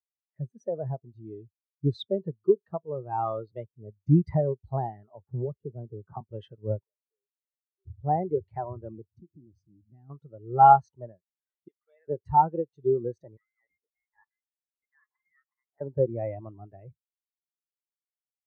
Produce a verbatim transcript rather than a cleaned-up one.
Has this ever happened to you? You've spent a good couple of hours making a detailed plan of what you're going to accomplish at work. You planned your calendar meticulously down to the last minute. You created a targeted to-do list and seven thirty a.m. on Monday.